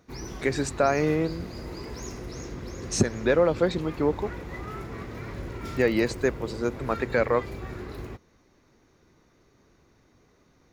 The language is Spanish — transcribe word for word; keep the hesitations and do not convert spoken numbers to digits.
que ese está en Sendero a la Fe, si no me equivoco. Y ahí este, pues es de temática de rock.